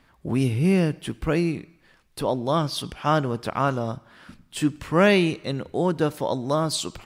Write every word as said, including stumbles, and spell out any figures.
We're here to pray to Allah subhanahu wa ta'ala, to pray in order for Allah subhanahu